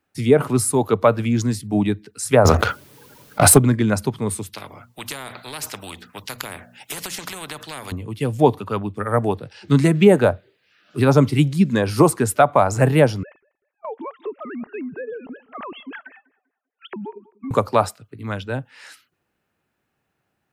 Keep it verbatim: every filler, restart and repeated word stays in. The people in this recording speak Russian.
сверхвысокая подвижность будет связок, особенно голеностопного сустава. У тебя ласта будет вот такая. И это очень клево для плавания. У тебя вот какая будет работа. Но для бега у тебя должна быть ригидная, жесткая стопа, заряженная. Ну, как ласта, понимаешь, да?